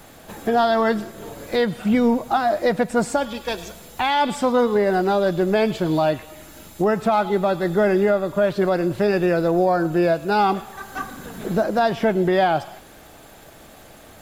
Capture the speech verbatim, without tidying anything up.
In other words, if, you, uh, if it's a subject that's absolutely in another dimension, like we're talking about the good and you have a question about infinity or the war in Vietnam, th that shouldn't be asked.